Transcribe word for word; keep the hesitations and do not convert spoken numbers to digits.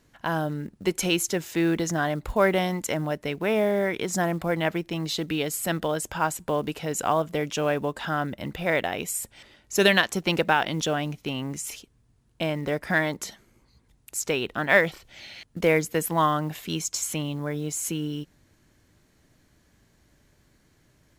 Um, the taste of food is not important, and what they wear is not important. Everything should be as simple as possible because all of their joy will come in paradise. So they're not to think about enjoying things in their current state on earth. There's this long feast scene where you see